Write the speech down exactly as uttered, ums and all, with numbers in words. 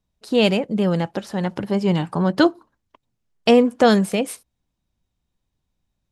quiere de una persona profesional como tú. Entonces,